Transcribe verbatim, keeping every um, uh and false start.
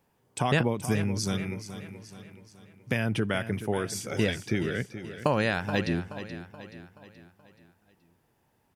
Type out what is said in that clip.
talk yeah. about things and banter back and forth, I yeah. think, too, right? Oh, yeah, I do. I do. I do. I do.